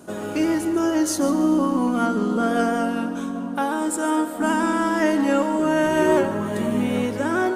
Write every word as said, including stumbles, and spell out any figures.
It's my soul, Allah, as I fly away.